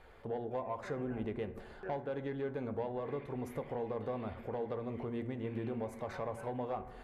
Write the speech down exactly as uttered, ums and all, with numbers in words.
алуға ақша бөлмейді екен. Ал дәрігерлердің балаларды тұрмыстық құралдардан құралдарының көмегімен емдеуден басқа шарасы қалмаған.